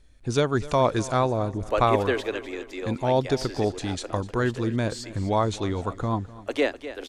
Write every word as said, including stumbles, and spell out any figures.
His every thought is allied with but power, if there's going to be a deal, and all difficulties are bravely met and wisely overcome. Again, there's